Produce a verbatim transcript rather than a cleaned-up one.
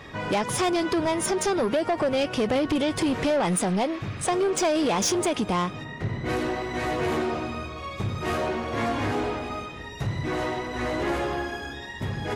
약 사 년 동안 삼천오백억 원의 개발비를 투입해 완성한 쌍용차의 야심작이다.